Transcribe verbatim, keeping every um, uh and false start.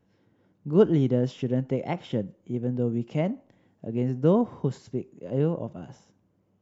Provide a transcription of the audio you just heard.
good leaders shouldn't take action even though we can against those who speak ill of us